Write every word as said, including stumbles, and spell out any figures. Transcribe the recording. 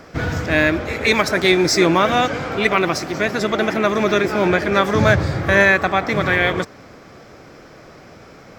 Ε, ήμασταν και η μισή ομάδα, λείπανε βασικοί παίχτες, οπότε μέχρι να βρούμε το ρυθμό, μέχρι να βρούμε ε, τα πατήματα.